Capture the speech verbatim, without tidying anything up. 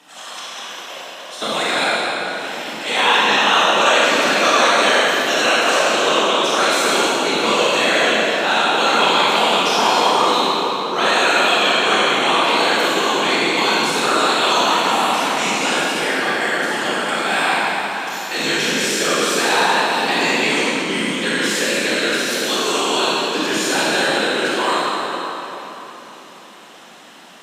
Stuff like that. Yeah, I know, but I just kind of go back there, and then I put up the little ones, right? So we go in there, and uh, one of them I call the trauma room, right? And I'm up there, right? We walk in there, the little baby ones that are like, oh my gosh, like they left here, my parents will never come back. And they're just so sad. And then you, you, they're just sitting there, there's this one little one that just sat there with their arm.